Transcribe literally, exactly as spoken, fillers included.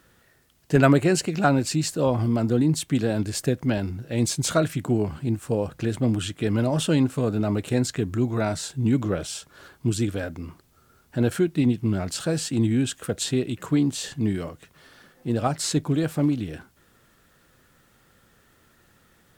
Den amerikanske klarinettist og mandolinspiller Andy Stedman er en central figur inden for klezmermusikken, men også inden for den amerikanske bluegrass, newgrass musikverden. Han er født i nitten halvtreds i en jødisk kvarter i Queens, New York. En ret sekulær familie.